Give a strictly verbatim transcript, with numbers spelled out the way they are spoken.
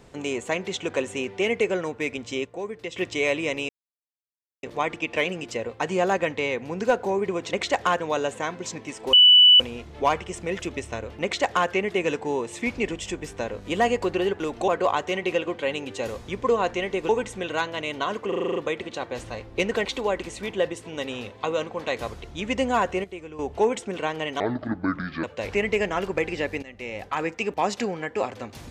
మంది సైంటిస్టులు కలిసి తేనెటీగలను ఉపయోగించి కోవిడ్ టెస్టులు చేయాలి అని వాటికి ట్రైనింగ్ ఇచ్చారు. అది ఎలాగంటే ముందుగా కోవిడ్ వచ్చి నెక్స్ట్ ఆ వాళ్ళ శాంపిల్స్ ని తీసుకొని వాటికి స్మెల్ చూపిస్తారు. నెక్స్ట్ ఆ తేనెటీగలకు స్వీట్ ని రుచి చూపిస్తారు. ఇలాగే కొద్ది రోజులు కోవిడ్ ఆ తేనెటీగలకు ట్రైనింగ్ ఇచ్చారు. ఇప్పుడు ఆ తేనెటీగలు కోవిడ్ స్మెల్ రాగానే నాలుగు బయటకు చాపేస్తాయి. ఎందుకంటే వాటికి స్వీట్ లభిస్తుందని అవి అనుకుంటాయి కాబట్టి. ఈ విధంగా ఆ తేనెటీగలు కోవిడ్ స్మెల్ రాగానే నాలుగు బయటకు చాపుతాయి. తేనెటీగ నాలుగు బయటకు చాపిందంటే ఆ వ్యక్తికి పాజిటివ్ ఉన్నట్టు అర్థం.